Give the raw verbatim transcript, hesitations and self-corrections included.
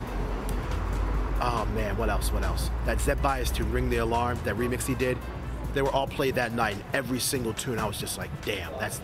Oh man, what else, what else? That Zed Bias to Ring the Alarm, that remix he did, they were all played that night, and every single tune I was just like, damn, that's